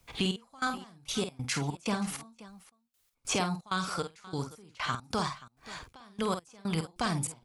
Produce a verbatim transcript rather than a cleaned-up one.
梨花万片逐江风，江花何处最长断？半落江流半载